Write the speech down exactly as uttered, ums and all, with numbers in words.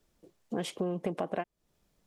acho que um tempo atrás.